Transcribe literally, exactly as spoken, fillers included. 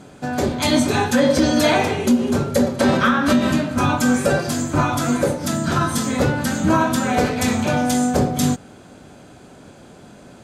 And it's never too late. I'm making progress, progress, constant progress.